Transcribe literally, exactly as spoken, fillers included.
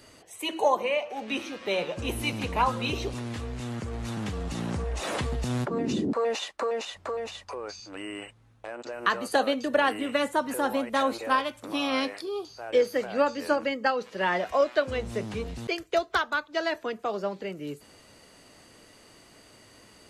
Se correr, o bicho pega. E se ficar, o bicho... Push, push, push, push. Push me. Absorvente do Brasil versus absorvente da Austrália. Quem é que... Esse aqui, o absorvente da Austrália. Olha o tamanho disso aqui. Tem que ter o tabaco de elefante pra usar um trem desse.